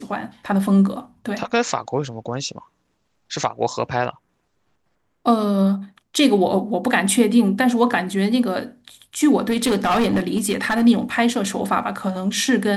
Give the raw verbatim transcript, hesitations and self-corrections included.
喜欢他的风格。对，它跟法国有什么关系吗？是法国合拍的。呃，这个我我不敢确定，但是我感觉那个，据我对这个导演的理解，他的那种拍摄手法吧，可能是跟